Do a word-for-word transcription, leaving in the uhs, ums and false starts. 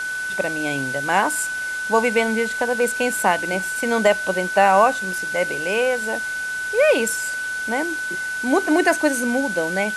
pra mim ainda, mas vou vivendo um dia de cada vez, quem sabe, né? Se não der pra aposentar, ótimo, se der, beleza. E é isso, né? Muitas coisas mudam, né?